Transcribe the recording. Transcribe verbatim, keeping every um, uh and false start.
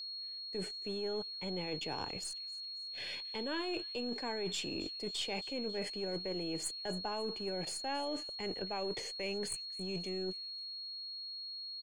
to feel energized. And I encourage you to check in with your beliefs about yourself and about things you do